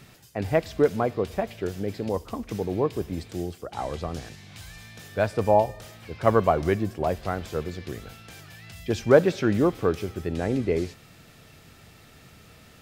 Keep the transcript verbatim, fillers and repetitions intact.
And Hex Grip Micro Texture makes it more comfortable to work with these tools for hours on end. Best of all, they're covered by Ridgid's lifetime service agreement. Just register your purchase within ninety days